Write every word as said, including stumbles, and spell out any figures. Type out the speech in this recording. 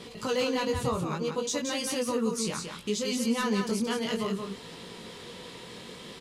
Kolejna reforma. Niepotrzebna jest rewolucja. Jeżeli zmiany, to zmiany ewolucyjne.